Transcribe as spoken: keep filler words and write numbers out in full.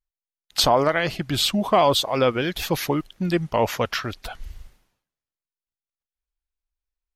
Zahlreiche Besucher aus aller Welt verfolgten den Baufortschritt.